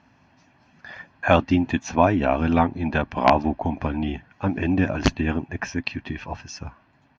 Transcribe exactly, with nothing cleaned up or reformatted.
Er diente zwei Jahre lang in der Bravo-Kompanie, am Ende als deren Executive Officer.